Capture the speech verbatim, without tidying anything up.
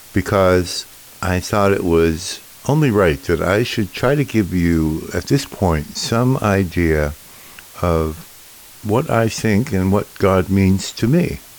because I thought it was only right that I should try to give you, at this point, some idea of what I think and what God means to me.